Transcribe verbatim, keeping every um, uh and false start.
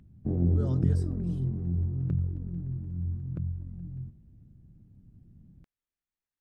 ويقعد يسهر.